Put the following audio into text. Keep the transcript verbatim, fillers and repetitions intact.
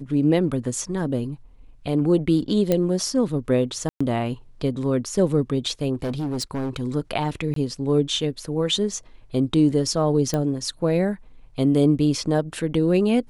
remember the snubbing, and would be even with Silverbridge some day. Did Lord Silverbridge think that he was going to look after his lordship's horses and do this always on the square, and then be snubbed for doing it?